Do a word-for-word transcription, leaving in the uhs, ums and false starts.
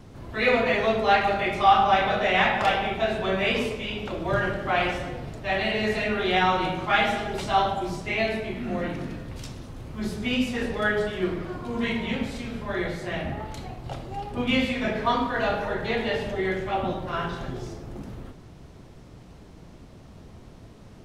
Forget what they look like, what they talk like, what they act like, because when they speak the word of Christ, then it is in reality Christ himself who stands before you, who speaks his word to you, who rebukes you for your sin, who gives you the comfort of forgiveness for your troubled conscience.